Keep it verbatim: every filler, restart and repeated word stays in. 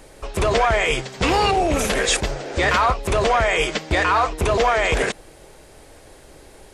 the way. Move! Get out the way. Get out the way.